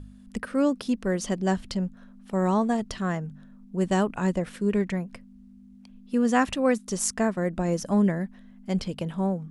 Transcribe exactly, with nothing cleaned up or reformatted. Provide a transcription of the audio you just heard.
The cruel keepers had left him for all that time without either food or drink. He was afterwards discovered by his owner and taken home.